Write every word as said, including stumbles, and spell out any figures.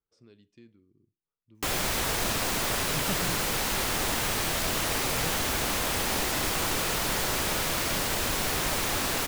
personnalité de, de vous.